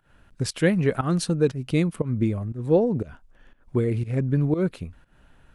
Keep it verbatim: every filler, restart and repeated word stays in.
The stranger answered that he came from beyond the Volga, where he had been working.